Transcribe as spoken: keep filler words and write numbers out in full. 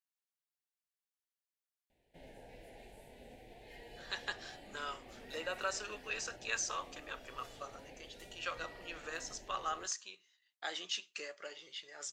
Não, lei da atração que eu conheço aqui é só o que a minha prima fala, né? Que a gente tem que jogar pro universo as palavras que a gente quer pra gente, né? As